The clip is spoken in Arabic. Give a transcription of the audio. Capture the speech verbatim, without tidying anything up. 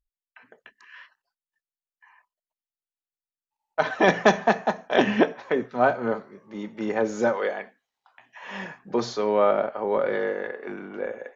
بي- بيهزقوا يعني. بص، هو هو آه، ال-